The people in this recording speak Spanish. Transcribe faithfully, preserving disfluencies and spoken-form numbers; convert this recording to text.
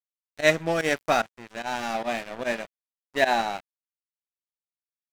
Es muy fácil. Ah, bueno, bueno. Ya.